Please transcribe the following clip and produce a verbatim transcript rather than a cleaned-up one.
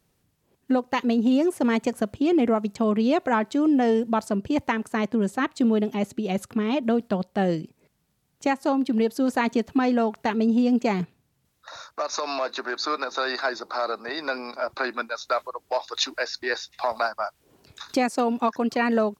លោកតាក់មេងហៀងសមាជិកសភានៃរដ្ឋ Victoria ផ្ដល់ជូននៅបទសម្ភាសន៍តាមខ្សែទូរស័ព្ទជាមួយនឹង S B S ខ្មែរដូចតទៅចាសសូមជម្រាបសួរសាជាថ្មីលោកតាក់មេងហៀងចា៎បាទសូមជម្រាបសួរអ្នកស្រីហៃសភារនីនិងប្រិយមិត្តអ្នកស្ដាប់របស់វិទ្យុ S B S ផងដែរបាទចាសសូមអរគុណច្រើនលោក